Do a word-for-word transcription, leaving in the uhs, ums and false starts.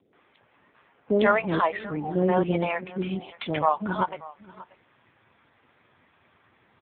During high school, Millionaire continued to draw comics.